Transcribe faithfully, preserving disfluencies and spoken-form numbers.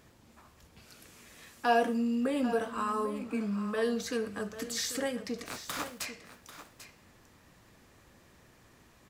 I remember how emotional ek dit stryd het.